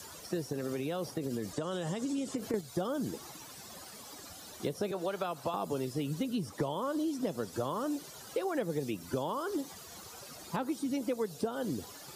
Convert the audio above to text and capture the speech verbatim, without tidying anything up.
and everybody else thinking they're done. And how can you think they're done? It's like a What About Bob when they say, you think he's gone? He's never gone. They were never going to be gone. How could you think they were done?